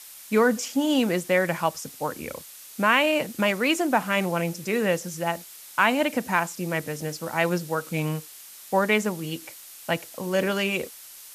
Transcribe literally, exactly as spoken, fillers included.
Your team is there to help support you. My my reason behind wanting to do this is that I had a capacity in my business where I was working four days a week, like literally